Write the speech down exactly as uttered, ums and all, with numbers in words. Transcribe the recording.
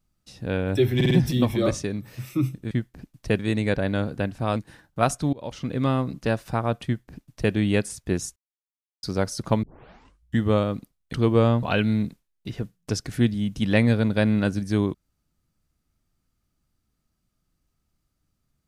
Äh, Definitiv, noch ein ja. bisschen Typ, der weniger deine, dein Fahrrad. Warst du auch schon immer der Fahrradtyp, der du jetzt bist? Du sagst, du kommst über drüber. Vor allem, ich habe das Gefühl, die, die längeren Rennen, also die so